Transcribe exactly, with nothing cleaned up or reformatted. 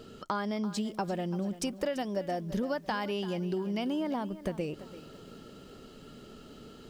Anand G ಅವರನ್ನು ಚಿತ್ರರಂಗದ ಧ್ರುವ ತಾರೆ ಎಂದು ನೆನೆಯಲಾಗುತ್ತದೆ.